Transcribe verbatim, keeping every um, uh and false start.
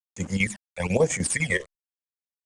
to geese. And once you see it,